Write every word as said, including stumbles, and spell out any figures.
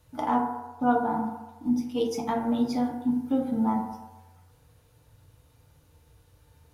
The app program, indicating a major improvement.